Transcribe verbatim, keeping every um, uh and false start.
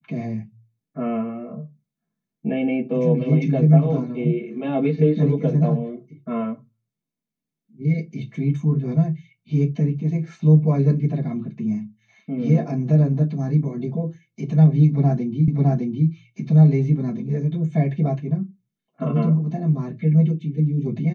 क्या है? हाँ, नहीं नहीं, तो मतलब मैं ये वही चीजें करता मैं बता हूँ रहा हूँ कि मैं अभी मतलब से ही एक शुरू तरीके से करता ना, हूँ। हाँ। ये स्ट्रीट फूड जो है ना, ये एक तरीके से स्लो पॉइजन की तरह काम करती हैं। ये हम्म। अंदर अंदर तुम्हारी बॉडी को इतना वीक बना देंगी, इतना लेजी बना देंगी। जैसे तुम फैट की बात की ना, तो हाँ अभी हाँ। तुमको पता है ना, मार्केट में जो चीजें यूज होती हैं